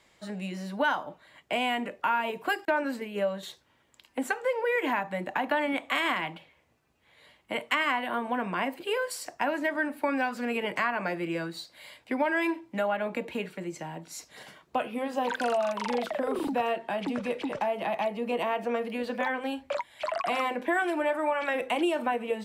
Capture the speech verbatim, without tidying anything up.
views as well. And I clicked on those videos, and something weird happened. I got an ad. An ad on one of my videos? I was never informed that I was going to get an ad on my videos. If you're wondering, no, I don't get paid for these ads. But here's like, uh, here's proof that I do get, I, I, I do get ads on my videos apparently. And apparently whenever one of my, any of my videos